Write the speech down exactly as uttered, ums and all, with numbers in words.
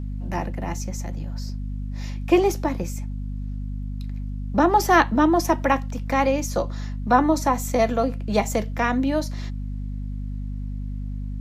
dar gracias a Dios. ¿Qué les parece? Vamos a, vamos a practicar eso, vamos a hacerlo y hacer cambios.